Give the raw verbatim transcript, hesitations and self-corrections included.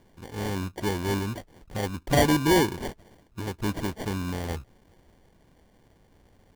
on Joe Williams called the Patty Blues. You'll appreciate some uh,